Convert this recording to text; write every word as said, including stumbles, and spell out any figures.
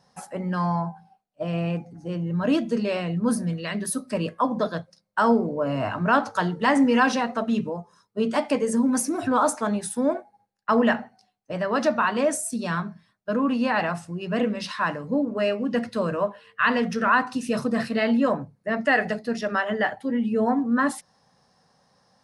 إنه المريض المزمن اللي عنده سكري أو ضغط أو أمراض قلب لازم يراجع طبيبه ويتأكد إذا هو مسموح له أصلا يصوم أو لا. فإذا وجب عليه الصيام ضروري يعرف ويبرمج حاله هو ودكتوره على الجرعات كيف ياخدها خلال اليوم. زي ما بتعرف دكتور جمال هلا طول اليوم ما في